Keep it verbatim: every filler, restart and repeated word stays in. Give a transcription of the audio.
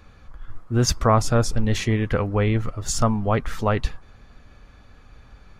This process initiated a wave of some white flight.